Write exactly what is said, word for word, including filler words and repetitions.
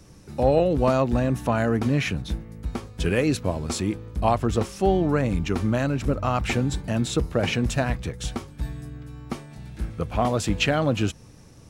all wildland fire ignitions. Today's policy offers a full range of management options and suppression tactics. The policy challenges